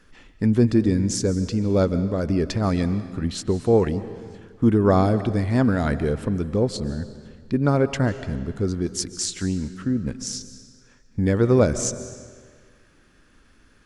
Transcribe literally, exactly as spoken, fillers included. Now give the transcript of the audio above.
Invented in seventeen eleven by the Italian Cristofori, who derived the hammer idea from the dulcimer, did not attract him because of its extreme crudeness. Nevertheless,